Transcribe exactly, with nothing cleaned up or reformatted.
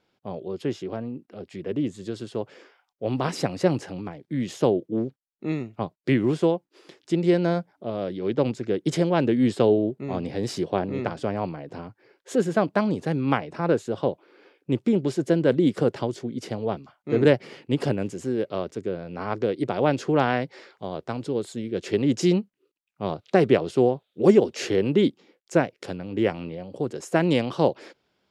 哦，我最喜欢呃举的例子就是说，我们把它想象成买预售屋。嗯，哦，比如说今天呢，呃，有一栋这个一千万的预售屋，嗯、哦，你很喜欢，你打算要买它。嗯、事实上，当你在买它的时候，你并不是真的立刻掏出一千万嘛，对不对？嗯、你可能只是呃，这个拿个一百万出来，呃，当做是一个权利金，啊、呃，代表说我有权利在可能两年或者三年后。